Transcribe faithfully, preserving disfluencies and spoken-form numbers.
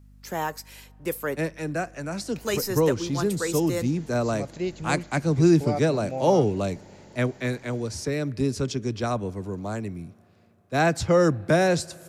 tracks, different and, and that and that's the places bro, that we she's once in raced so in. Deep that like I, I completely forget like oh like and, and and what Sam did such a good job of of reminding me, that's her best